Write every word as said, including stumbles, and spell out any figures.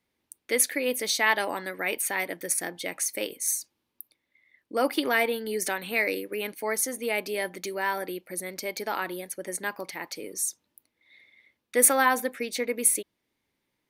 This creates a shadow on the right side of the subject's face. Low-key lighting used on Harry reinforces the idea of the duality presented to the audience with his knuckle tattoos. This allows the preacher to be seen